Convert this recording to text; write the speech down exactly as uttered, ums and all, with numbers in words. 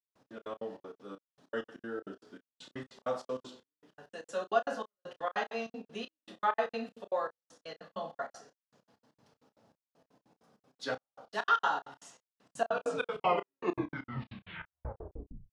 you know, but the, right there is the sweet spot, so to speak. So what is the driving, the driving force in home prices? Jobs. Jobs. So